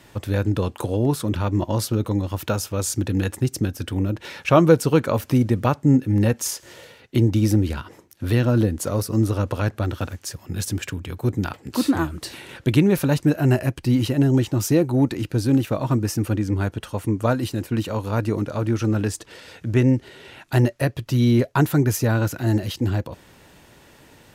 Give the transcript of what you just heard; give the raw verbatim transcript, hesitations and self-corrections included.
und werden dort groß und haben Auswirkungen auch auf das, was mit dem Netz nichts mehr zu tun hat. Schauen wir zurück auf die Debatten im Netz in diesem Jahr. Vera Linz aus unserer Breitbandredaktion ist im Studio. Guten Abend. Guten Abend. Ja. Beginnen wir vielleicht mit einer App, die ich erinnere mich noch sehr gut. Ich persönlich war auch ein bisschen von diesem Hype betroffen, weil ich natürlich auch Radio- und Audiojournalist bin. Eine App, die Anfang des Jahres einen echten Hype